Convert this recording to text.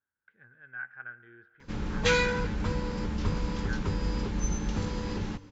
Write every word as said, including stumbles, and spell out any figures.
and, and that kind of news. People